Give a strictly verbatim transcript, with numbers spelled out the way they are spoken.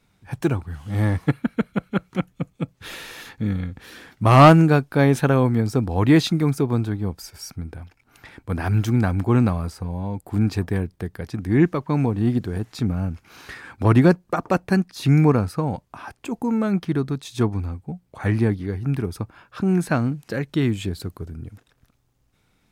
했더라고요. 예. 예. 마흔 가까이 살아오면서 머리에 신경 써본 적이 없었습니다. 뭐 남중남고를 나와서 군 제대할 때까지 늘 빡빡머리이기도 했지만 머리가 빳빳한 직모라서 아, 조금만 길어도 지저분하고 관리하기가 힘들어서 항상 짧게 유지했었거든요.